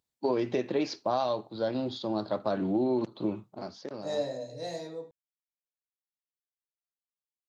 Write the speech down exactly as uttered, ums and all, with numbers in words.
Pô, e ter três palcos, aí um som atrapalha o outro. Ah, sei lá. É, é, eu